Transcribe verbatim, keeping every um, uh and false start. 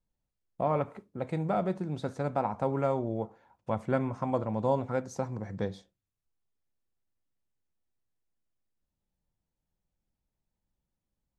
اه لك لكن بقى بقية المسلسلات بقى العتاولة و... وافلام محمد رمضان والحاجات دي الصراحة ما بحبهاش.